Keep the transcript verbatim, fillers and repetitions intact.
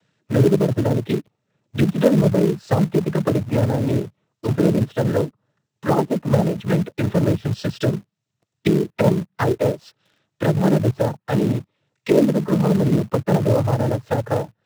మెరుగుపరచడానికి digital mobile సాంకేతిక పరిజ్ఞానాన్ని ఉపయోగించడంలో project management information system T M I yes ప్రధాన దశ అని కేంద్ర గృహ మరియు పట్టణ వ్యవహారాల శాఖ